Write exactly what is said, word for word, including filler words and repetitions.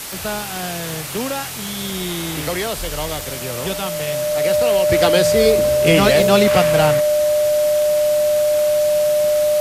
Eh, dura i... I que hauria de ser groga, crec jo, no? Jo també. Aquesta la vol picar Messi i no, eh? I no li prendran.